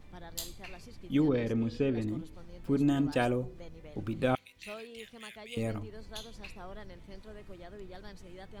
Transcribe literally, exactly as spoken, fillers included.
Yoweri Museveni Ferdinand Chalo Ubida Soy Gema Calle, veintidós grados hasta ahora en el centro de Collado Villalba. Enseguida te